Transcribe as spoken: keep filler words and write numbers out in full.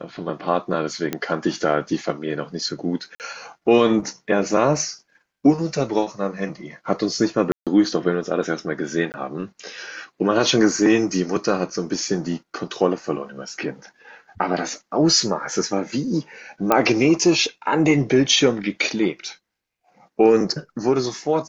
von meinem Partner, deswegen kannte ich da die Familie noch nicht so gut. Und er saß ununterbrochen am Handy, hat uns nicht mal begrüßt, auch wenn wir uns alles erstmal gesehen haben. Und man hat schon gesehen, die Mutter hat so ein bisschen die Kontrolle verloren über das Kind. Aber das Ausmaß, das war wie magnetisch an den Bildschirm geklebt und wurde sofort